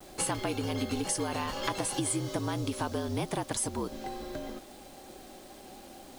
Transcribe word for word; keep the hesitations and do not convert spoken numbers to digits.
sampai dengan di bilik suara atas izin teman difabel netra tersebut.